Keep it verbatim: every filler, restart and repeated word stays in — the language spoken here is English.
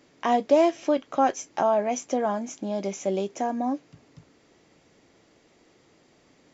Are there food courts or restaurants near the Seletar Mall?